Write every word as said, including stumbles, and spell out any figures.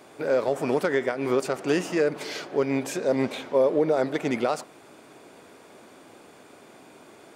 Rauf und runter gegangen wirtschaftlich und ähm, ohne einen Blick in die Glaskugel